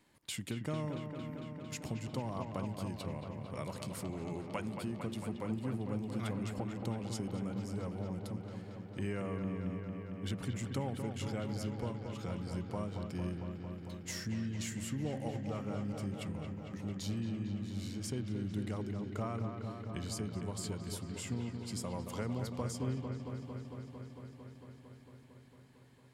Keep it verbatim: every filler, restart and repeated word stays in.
Je suis quelqu'un, je prends du temps à paniquer, tu vois. Alors qu'il faut paniquer, quand il faut paniquer, il faut paniquer, tu vois. Mais je prends du temps, j'essaye d'analyser avant et tout. Et euh, j'ai pris du temps, en fait, je réalisais pas. Je réalisais pas, j'étais. Je suis, je suis souvent hors de la réalité, tu vois. Je me dis, j'essaye de, de garder mon calme et j'essaye de voir s'il y a des solutions, si ça va vraiment se passer.